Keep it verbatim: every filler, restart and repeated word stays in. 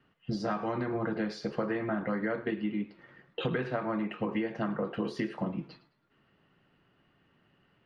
زبان مورد استفاده من را یاد بگیرید تا بتوانید هویتم را توصیف کنید.